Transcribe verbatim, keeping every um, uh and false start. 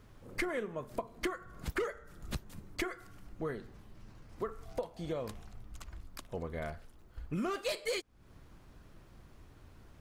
Come here, little motherfucker. Come here. Come here. Come here. Where is? Where the fuck you go? Oh my god. Look at this.